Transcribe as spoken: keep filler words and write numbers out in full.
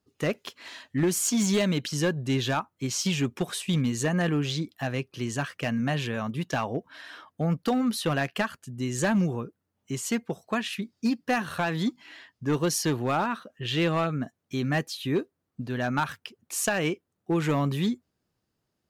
tech, le sixième épisode déjà, et si je poursuis mes analogies avec les arcanes majeurs du tarot, on tombe sur la carte des amoureux, et c'est pourquoi je suis hyper ravi de recevoir Jérôme et Mathieu de la marque Tsae aujourd'hui